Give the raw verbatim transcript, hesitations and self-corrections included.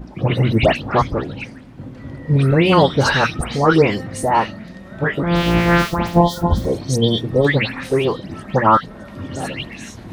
we can do that properly. We may all just have plugins that they can, they can freely put on settings.